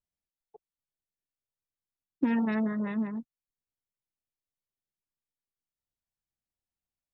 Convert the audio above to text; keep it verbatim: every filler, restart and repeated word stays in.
হুম, হুম, হুম, হুম, হুম।